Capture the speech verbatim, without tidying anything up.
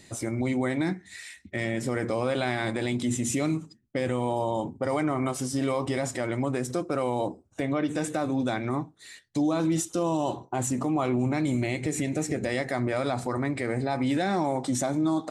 información muy buena, eh, sobre todo de la, de la Inquisición. Pero, pero bueno, no sé si luego quieras que hablemos de esto, pero tengo ahorita esta duda, ¿no? ¿Tú has visto así como algún anime que sientas que te haya cambiado la forma en que ves la vida o quizás no